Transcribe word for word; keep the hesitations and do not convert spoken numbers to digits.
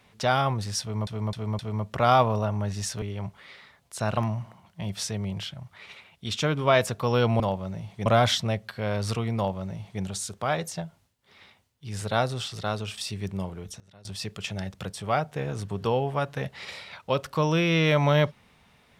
зі своїми, своїми, своїми, своїми правилами, зі своїм царем і всім іншим. І що відбувається, коли мурашник? Він мурашник зруйнований. Він розсипається, і зразу ж, зразу ж всі відновлюються. Зразу всі починають працювати, збудовувати. От коли ми